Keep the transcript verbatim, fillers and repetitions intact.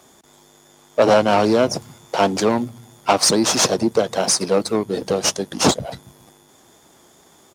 و در نهایت پنجم، افزایش شدید در تحصیلات و بهداشت بیشتر.